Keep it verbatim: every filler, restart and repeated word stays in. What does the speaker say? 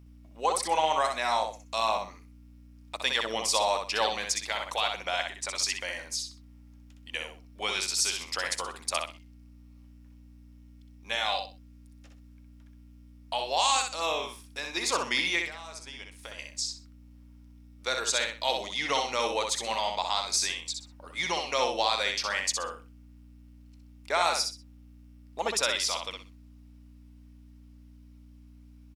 what's going on right now? Um, I think everyone saw Gerald Mincey kind of clapping back at Tennessee fans, you know, with his decision to transfer to Kentucky. Now, a lot of, and these are media guys and even fans that are saying, oh, well, you don't know what's going on behind the scenes, or you don't know why they transferred. Guys, let me tell you something.